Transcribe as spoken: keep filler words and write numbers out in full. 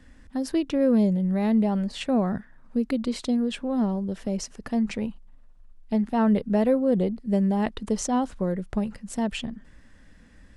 As we drew in and ran down the shore, we could distinguish well the face of the country, and found it better wooded than that to the southward of Point Conception.